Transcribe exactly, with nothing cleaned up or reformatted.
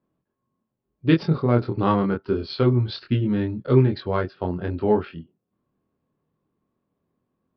Dit is een geluidsopname met de Solum Streaming Onyx White van Endorphy.